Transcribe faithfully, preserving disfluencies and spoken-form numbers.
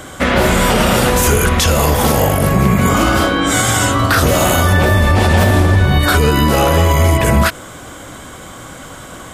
Fütterung, kranke Leiden.